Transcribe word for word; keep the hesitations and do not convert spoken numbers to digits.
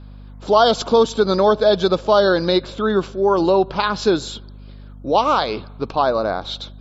Fly us close to the north edge of the fire and make three or four low passes." "Why?" the pilot asked.